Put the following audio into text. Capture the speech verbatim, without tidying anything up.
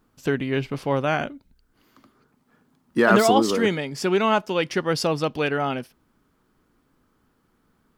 thirty years before that. Yeah, and they're absolutely. all streaming, so we don't have to like trip ourselves up later on if